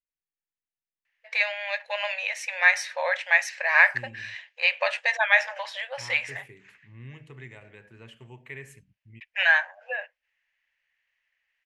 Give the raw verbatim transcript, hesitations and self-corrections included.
Ter uma economia assim mais forte, mais fraca, Sim. e aí pode pesar mais no bolso de Ah, vocês, né? perfeito. Muito obrigado, Beatriz. Acho que eu vou querer sim. Me- Nada.